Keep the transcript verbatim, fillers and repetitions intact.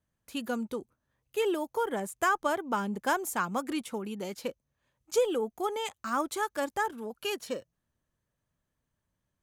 નથી ગમતું કે લોકો રસ્તા પર બાંધકામ સામગ્રી છોડી દે છે, જે લોકોને આવ જા કરતા રોકે છે.